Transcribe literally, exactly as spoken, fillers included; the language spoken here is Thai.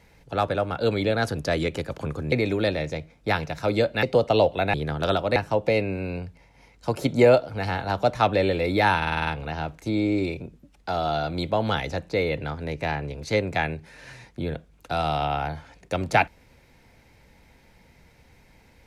พอเล่าไปเล่ามาเออมีเรื่องน่าสนใจเยอะเกี่ยวกับคนคนนี้ได้เรียนรู้หลายๆอย่างจากเขาเยอะนะตัวตลกแล้วนะเนาะแล้วก็เราก็ได้เขาเป็นเขาคิดเยอะนะฮะเราก็ทำหลายๆอย่างนะครับที่เอ่อมีเป้าหมายชัดเจนเนาะในการอย่างเช่นการอยู่เอ่อกำจัด